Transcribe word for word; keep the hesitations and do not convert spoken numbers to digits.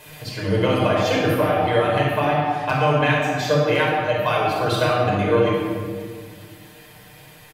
This tree goes by Sugar Fry here on Head Fi. I've known Matt since shortly after Head Fi was first founded in the early